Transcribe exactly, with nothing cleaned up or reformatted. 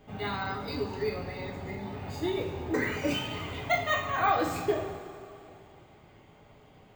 Nah, it was real nasty. Shit. I was